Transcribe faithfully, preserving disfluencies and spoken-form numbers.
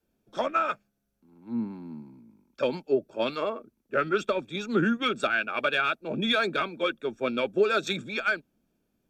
Connor? Hm, Tom O'Connor? Der müsste auf diesem Hügel sein, aber der hat noch nie ein Gammgold gefunden, obwohl er sich wie ein